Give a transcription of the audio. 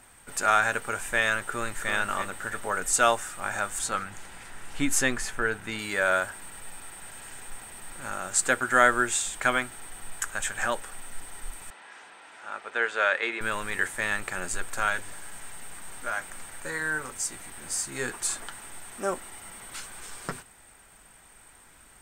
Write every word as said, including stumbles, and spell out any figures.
But, uh, I had to put a fan, a cooling fan, on the printer board itself. I have some heat sinks for the uh, uh, stepper drivers coming. That should help. Uh, but there's a eighty millimeter fan kind of zip tied back there. Let's see if you can see it. Nope.